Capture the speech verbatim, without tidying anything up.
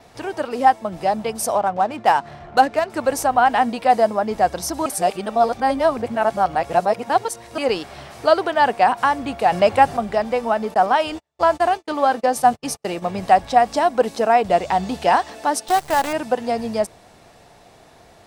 Truk terlihat menggandeng seorang wanita. Bahkan kebersamaan Andika dan wanita tersebut lagi meletanya udah narat naik gerabah kita sendiri. Lalu benarkah Andika nekat menggandeng wanita lain lantaran keluarga sang istri meminta Caca bercerai dari Andika pasca karir bernyanyinya